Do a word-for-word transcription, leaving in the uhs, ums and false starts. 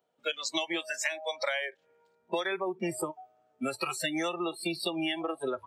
que los novios desean contraer. Por el bautizo, nuestro Señor los hizo miembros de la